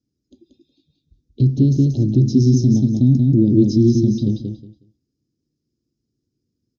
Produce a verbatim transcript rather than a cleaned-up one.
Était-ce à Bethisy-Saint-Martin ou à Bethisy-Saint-Pierre?